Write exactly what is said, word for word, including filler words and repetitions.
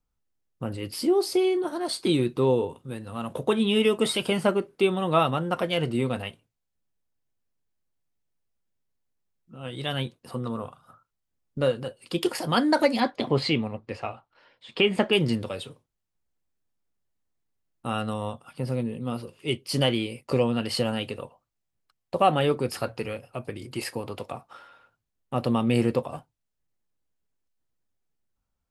まあ、実用性の話で言うと、あの、ここに入力して検索っていうものが真ん中にある理由がない。あ、いらない、そんなものは。だ、だ、結局さ、真ん中にあってほしいものってさ、検索エンジンとかでしょ。あの、検索エンジン、まあ、そうエッジなり、クロームなり知らないけど。とか、まあ、よく使ってるアプリ、ディスコードとか。あと、まあ、メールとか。